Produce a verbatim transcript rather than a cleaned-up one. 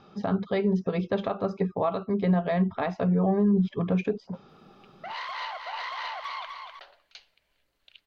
Änderungsanträgen des Berichterstatters geforderten generellen Preiserhöhungen nicht unterstützen.